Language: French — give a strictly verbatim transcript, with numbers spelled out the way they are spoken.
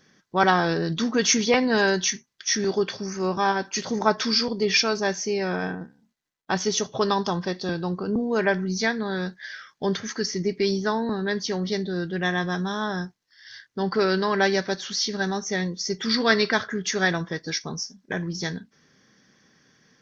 Voilà, euh, d'où que tu viennes, euh, tu, tu retrouveras, tu trouveras toujours des choses assez, euh, assez surprenantes en fait. Donc nous, euh, la Louisiane, euh, on trouve que c'est dépaysant, euh, même si on vient de, de l'Alabama. euh. Donc euh, non, là, il n'y a pas de souci vraiment. C'est un- c'est toujours un écart culturel en fait, je pense, la Louisiane.